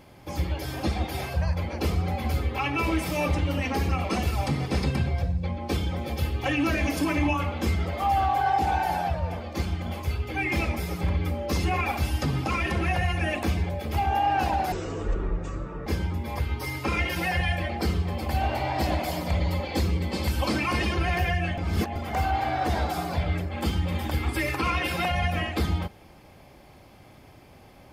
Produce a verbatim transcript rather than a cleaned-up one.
I know it's hard to believe, I know, I know. Are you ready for twenty-one? Make it up. Shout. Are you ready? Are you ready? Okay, are you ready? I said, are you ready?